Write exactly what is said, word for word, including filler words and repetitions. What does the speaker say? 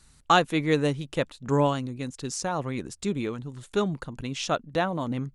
I figure that he kept drawing against his salary at the studio until the film company shut down on him.